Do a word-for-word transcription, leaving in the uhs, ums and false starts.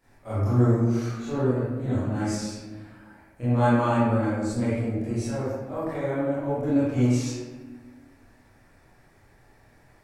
a groove, sort of a, you know, nice, in my mind when I was making the piece, I was, okay, I'm going to open the piece